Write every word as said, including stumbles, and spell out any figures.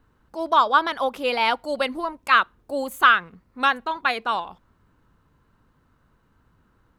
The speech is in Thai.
กูบอกว่ามันโอเคแล้วกูเป็นผู้กำกับกูสั่งมันต้องไปต่อ